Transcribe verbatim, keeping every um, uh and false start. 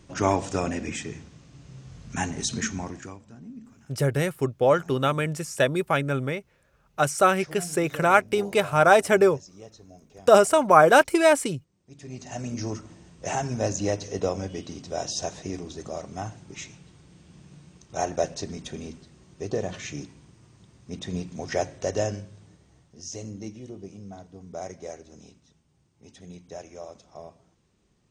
جاودانه بشه. من اسم شما رو جاودانه میکنم. जॾहिं football tournament जे सेमीफाइनल में असां हिक सेखड़ाट टीम खे हाराए छॾियो त असां वाइड़ा थी वियासीं. میتونید همینجور به همین وضعیت ادامه بدید و از صفحه روزگار محو بشید. و البته میتونید بدرخشید. میتونید مجدداً زندگی رو به این مردم برگردونید. میتونید در یادها